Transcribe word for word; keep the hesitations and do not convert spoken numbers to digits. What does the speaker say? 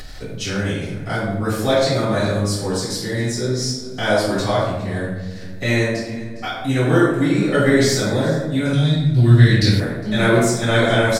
journey. I'm reflecting on my own sports experiences as we're talking here, and you know we're we are very similar, you and I, but we're very different. And I would and I and I've